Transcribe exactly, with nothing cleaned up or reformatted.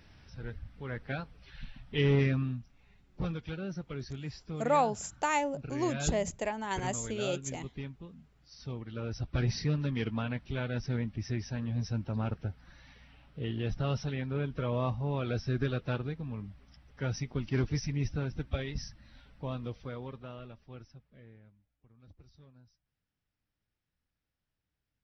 por acá. Eh, cuando Clara desapareció en la historia, Roll Style — лучшая страна на свете. Al mismo tiempo, sobre la desaparición de mi hermana Clara hace veintiséis años en Santa Marta. Ella estaba saliendo del trabajo a las seis de la tarde, como casi cualquier oficinista de este país, cuando fue abordada a la fuerza eh, por unas personas.